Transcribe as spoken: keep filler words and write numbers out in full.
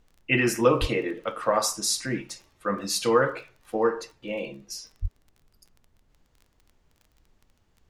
It is located across the street from historic Fort Gaines.